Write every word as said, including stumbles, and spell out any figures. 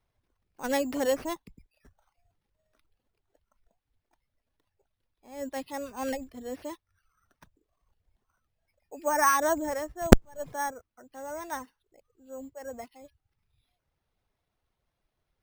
অনেক ধরেছে, দেখেন অনেক ধরেছে, উপরে আরো ধরেছে, উপরে তো আর ওঠা যাবে না, জুম করে দেখাই।